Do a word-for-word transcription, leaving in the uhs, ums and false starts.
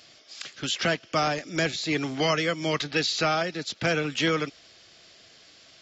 who's tracked by Mercy and Warrior. More to this side, it's Peril Jewel and